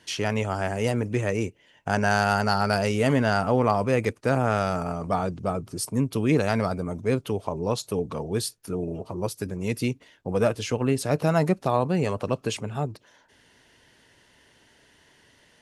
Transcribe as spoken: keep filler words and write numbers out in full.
يعني ه- هيعمل بيها ايه؟ انا انا على ايامي، انا اول عربيه جبتها بعد بعد سنين طويله، يعني بعد ما كبرت وخلصت واتجوزت وخلصت دنيتي وبدات شغلي، ساعتها انا جبت عربيه، ما طلبتش من حد.